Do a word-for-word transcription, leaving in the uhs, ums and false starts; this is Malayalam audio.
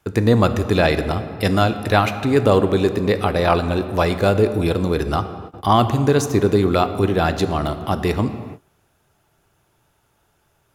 ത്തിൻ്റെ മധ്യത്തിലായിരുന്ന, എന്നാൽ രാഷ്ട്രീയ ദൗർബല്യത്തിൻ്റെ അടയാളങ്ങൾ വൈകാതെ ഉയർന്നുവരുന്ന ആഭ്യന്തര സ്ഥിരതയുള്ള ഒരു രാജ്യമാണ് അദ്ദേഹം